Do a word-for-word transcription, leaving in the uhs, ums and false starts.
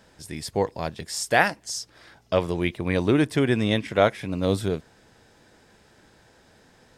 The Sportlogiq stats of the week, and we alluded to it in the introduction, and those who have